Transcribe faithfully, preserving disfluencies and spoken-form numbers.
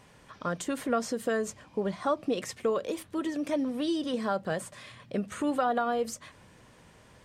are two philosophers who will help me explore if Buddhism can really help us improve our lives,